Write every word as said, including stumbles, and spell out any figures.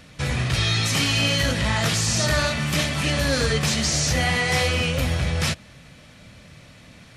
Do you have something good to say?